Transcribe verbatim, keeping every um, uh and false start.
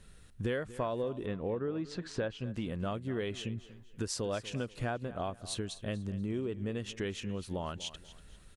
There followed in orderly succession the inauguration, the selection of cabinet officers, and the new administration was launched.